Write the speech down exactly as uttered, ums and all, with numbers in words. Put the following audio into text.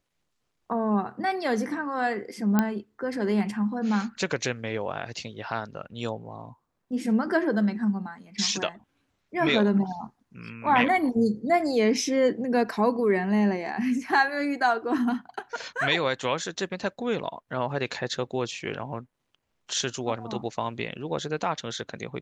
哦，那你有去看过什么歌手的演唱会吗？这个真没有哎，还挺遗憾的。你有吗？你什么歌手都没看过吗？演唱会，是的，没有，任何都没有。嗯，哇，没有，那你那你也是那个考古人类了呀，还没有遇到过。没有哎，主要是这边太贵了，然后还得开车过去，然后吃住啊什么都不方便。如果是在大城市，肯定会